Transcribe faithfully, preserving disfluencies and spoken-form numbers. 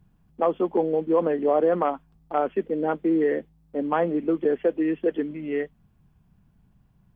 နောက်ဆုံးကုံကုံပြောမယ်ရွာထဲမှာအာစစ်တင်နှမ်းပေးရဲ့မိုင်းတွေလုတ်တယ်ဆက်တွေဆက်တွေမိရဲ့